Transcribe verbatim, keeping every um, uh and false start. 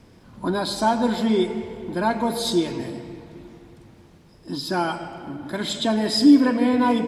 Ona sadrži dragocjene za kršćane svih vremena i